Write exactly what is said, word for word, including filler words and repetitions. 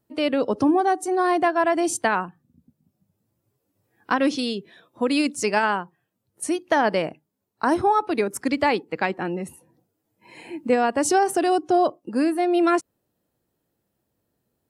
ているお友達の間柄でした。ある日、堀内がツイッターで iPhone アプリを作りたいって書いたんです。で、私はそれをと偶然見ました。